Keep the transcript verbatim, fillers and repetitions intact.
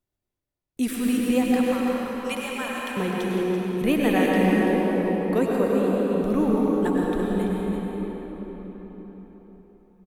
Iburi rĩa kama rĩrĩa marangi maingĩ rĩna rangi ngoikoni, buruu na mũtune.